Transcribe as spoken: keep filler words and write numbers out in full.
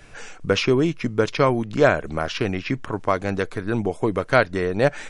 بە شێوەیەکی بەرچاو و دیار ماشێنێکی پروپاگەندەکردن بۆ خۆی بەکاردێنێ